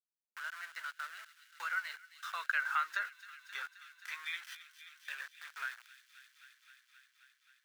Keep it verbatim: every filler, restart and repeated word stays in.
Particularmente notables fueron el Hawker Hunter y el English Electric Lion.